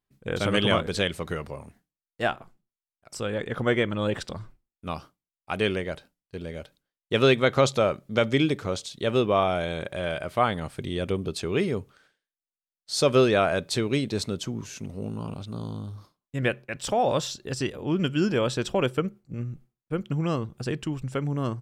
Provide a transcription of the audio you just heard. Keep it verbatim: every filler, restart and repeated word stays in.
Så, så jeg vælger kommer... at betale for køreprøven? Ja, så jeg, jeg kommer ikke af med noget ekstra. Nå, ej, det er lækkert. Det er lækkert. Jeg ved ikke, hvad koster, hvad vil det koste? Jeg ved bare af, af erfaringer, fordi jeg dumpede teori jo. Så ved jeg, at teori, det er sådan noget tusind kroner eller sådan noget. Jamen, jeg, jeg tror også, altså uden at vide det også, jeg tror, det er femten hundrede, altså et tusind fem hundrede.